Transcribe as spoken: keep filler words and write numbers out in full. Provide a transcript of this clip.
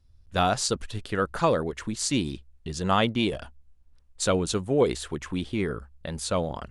Thus, a particular color which we see is an idea. So is a voice which we hear, and so on.